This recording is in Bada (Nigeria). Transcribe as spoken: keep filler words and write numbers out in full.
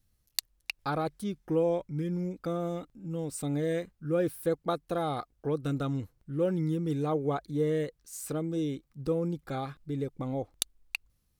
Arati klo menu kan no sange loi fekpatra klo dandamu lon nye me lawa ye srame donika bele kpango.